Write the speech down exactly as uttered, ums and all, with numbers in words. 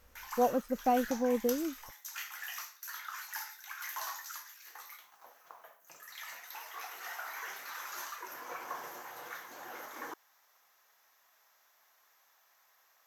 What was the fate of all these?